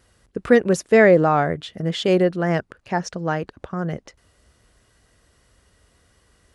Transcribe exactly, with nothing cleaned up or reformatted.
The print was very large, and a shaded lamp cast a light upon it.